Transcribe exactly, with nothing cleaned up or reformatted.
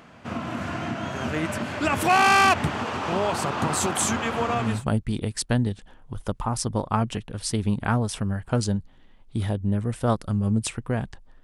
La frappe! Oh, ça passe au-dessus, mais voilà. Might be expended with the possible object of saving Alice from her cousin, he had never felt a moment's regret